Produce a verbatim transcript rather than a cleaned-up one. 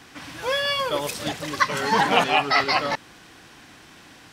Fell asleep in the chairs in the neighborhood.